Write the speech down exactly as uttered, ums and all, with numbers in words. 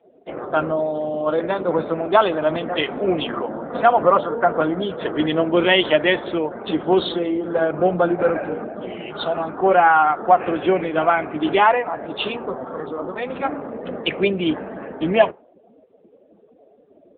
stanno rendendo questo mondiale veramente unico. Siamo però soltanto all'inizio, quindi non vorrei che adesso ci fosse il bomba libero tutti. Sono ancora quattro giorni davanti di gare, anche cinque, compreso la domenica, e quindi il mio